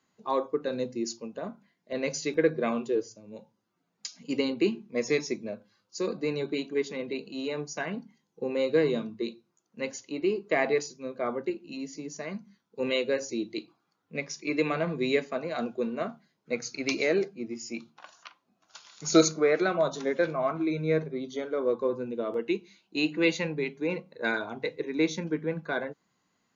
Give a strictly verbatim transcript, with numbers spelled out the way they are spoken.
Output అనేది తీసుకుంటాం and next ఇక్కడ గ్రౌండ్ చేస్తాము. ఇదేంటి మెసేజ్ సిగ్నల్. సో దీని యొక్క ఈక్వేషన్ ఏంటి EM sine omega empty. Next ఇది క్యారియర్ సిగ్నల్ కాబట్టి EC sine omega city. Next ఇది మనం విఎఫ్ అని అనుకుందాం. నెక్స్ట్ ఇది ఎల్ ఇది C. So square law modulator non linear region లో వర్క్ అవుతుంది కాబట్టి ఈక్వేషన్ బిట్వీన్ అంటే రిలేషన్ బిట్వీన్ కరెంట్